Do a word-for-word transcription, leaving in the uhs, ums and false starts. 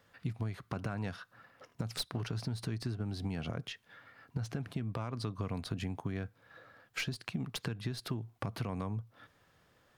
i w moich badaniach nad współczesnym stoicyzmem zmierzać. Następnie bardzo gorąco dziękuję wszystkim czterdziestu patronom